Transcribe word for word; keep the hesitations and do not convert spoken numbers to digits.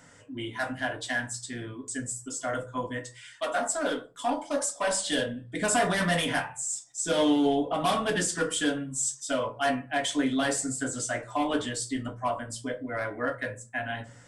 We haven't had a chance to since the start of COVID. But that's a complex question because I wear many hats. So among the descriptions, so I'm actually licensed as a psychologist in the province where, where I work, and, and I